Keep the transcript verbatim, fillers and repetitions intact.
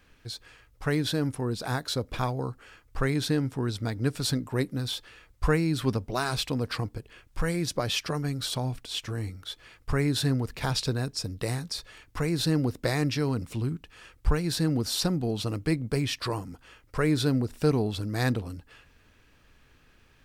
Praise him for his acts of power. Praise him for his magnificent greatness. Praise with a blast on the trumpet. Praise by strumming soft strings. Praise him with castanets and dance. Praise him with banjo and flute. Praise him with cymbals and a big bass drum. Praise him with fiddles and mandolin.